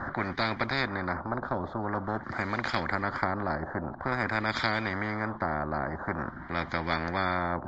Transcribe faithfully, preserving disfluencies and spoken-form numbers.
คนต่างประเทศนี่นะมันเข้าสู่ระบบให้มันเข้าธนาคารหลายขึ้นเพื่อให้ธนาคารนี่มีเงินตราหลายขึ้นแล้วก็หวังว่า